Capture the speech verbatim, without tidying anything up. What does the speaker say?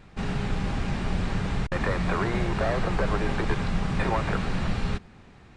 Maintain three thousand, then reduce speed to two one two.